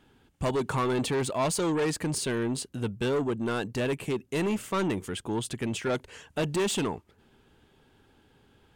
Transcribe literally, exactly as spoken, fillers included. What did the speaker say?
Public commenters also raised concerns the bill would not dedicate any funding for schools to construct additional